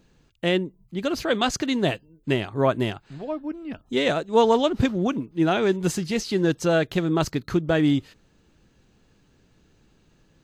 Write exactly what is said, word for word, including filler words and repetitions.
And you've got to throw Muscat in that now, right now. Why wouldn't you? Yeah, well, a lot of people wouldn't, you know, and the suggestion that uh, Kevin Muscat could maybe